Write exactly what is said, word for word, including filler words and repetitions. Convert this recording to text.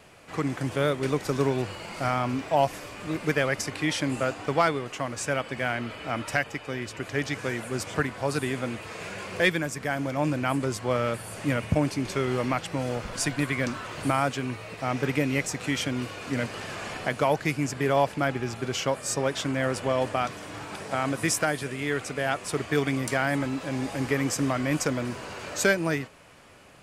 Couldn't convert. We looked a little um, off with our execution, but the way we were trying to set up the game um, tactically, strategically, was pretty positive. And even as the game went on, the numbers were, you know, pointing to a much more significant margin. Um, but again, the execution, you know, our goal kicking's a bit off. Maybe there's a bit of shot selection there as well. But um, at this stage of the year, it's about sort of building your game and, and, and getting some momentum. And certainly